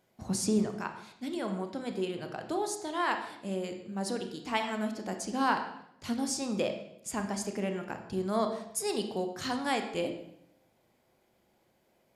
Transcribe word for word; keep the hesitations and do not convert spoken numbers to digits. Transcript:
欲しいのか、何を求めているのか、どうしたら、えー、マジョリティ大半の人たちが楽しんで参加してくれるのかっていうのを常にこう考えて